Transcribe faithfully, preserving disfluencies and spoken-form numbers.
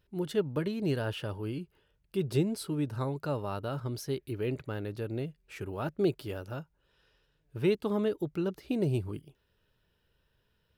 मुझे बड़ी निराशा हुई कि जिन सुविधाओं का वादा हमसे इवेंट मैनेजर ने शुरुआत में किया था, वे तो हमें उपलब्ध ही नहीं हुईं।